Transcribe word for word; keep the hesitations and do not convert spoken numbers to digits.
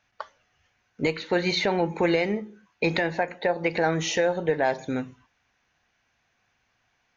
L'exposition au pollen est un facteur déclencheur de l'asthme.